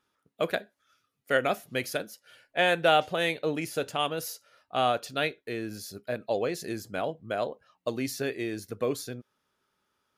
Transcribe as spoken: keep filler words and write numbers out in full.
Okay, fair enough. Makes sense. And uh, playing Elisa Thomas uh, tonight is, and always, is Mel. Mel. Elisa is the bosun